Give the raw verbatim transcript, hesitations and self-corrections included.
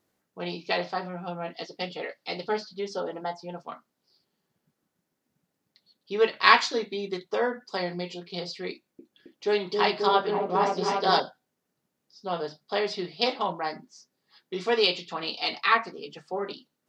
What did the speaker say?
when he got his five hundred home run as a pinch hitter, and the first to do so in a Mets uniform. He would actually be the third player in Major League history, joining Ty Cobb and Rusty Stubb, some of those players who hit home runs before the age of twenty and after the age of forty.